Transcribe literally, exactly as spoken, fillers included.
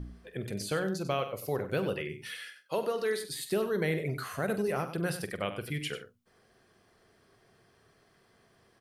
and concerns about affordability, homebuilders still remain incredibly optimistic about the future.